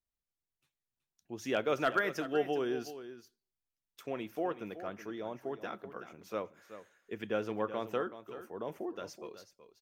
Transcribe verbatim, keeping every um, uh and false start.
we'll see how it goes. Now, yeah, granted, now, Louisville, granted, Louisville is, is twenty-fourth in the country on fourth down conversion. So if it doesn't work on third, go for it on fourth, I suppose.